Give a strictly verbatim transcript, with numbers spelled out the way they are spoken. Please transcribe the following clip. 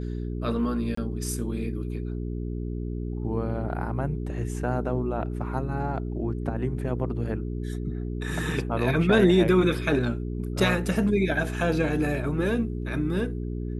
ألمانيا والسويد وكده. وعمان تحسها دولة في حالها، والتعليم فيها برضو حلو، مش معلومش عمان أي هي حاجة. دولة في حالها. تع- اه. تحب نقع في حاجة على عمان عمان